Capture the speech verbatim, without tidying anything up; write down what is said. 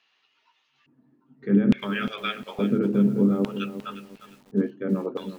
Кэлэн ойох ылан оҕо төрөтөн улаабытын ыҥыран үөскээн олорор